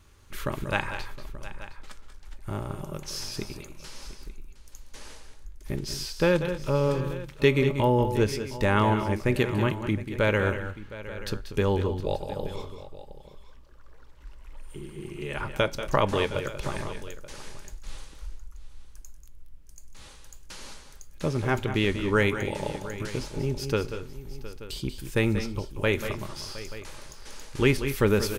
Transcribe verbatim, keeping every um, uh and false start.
from that. Uh, let's see. Instead of digging all of this down, I think it might be better to build a wall. Yeah, that's probably a better plan. It doesn't have to be a great wall. It just needs to keep things away from us. At least for this